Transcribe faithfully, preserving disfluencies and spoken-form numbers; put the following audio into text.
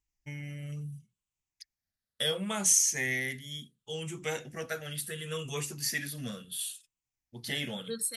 Hum, é uma série onde o, pe- o protagonista ele não gosta dos seres humanos, o que é irônico.